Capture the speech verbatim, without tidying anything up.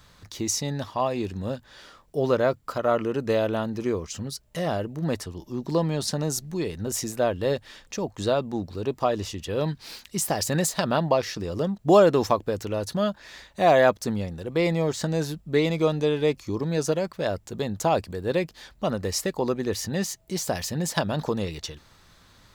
kesin hayır mı olarak kararları değerlendiriyorsunuz. Eğer bu metodu uygulamıyorsanız bu yayında sizlerle çok güzel bulguları paylaşacağım. İsterseniz hemen başlayalım. Bu arada ufak bir hatırlatma. Eğer yaptığım yayınları beğeniyorsanız beğeni göndererek, yorum yazarak veyahut da beni takip ederek bana destek olabilirsiniz. İsterseniz hemen konuya geçelim.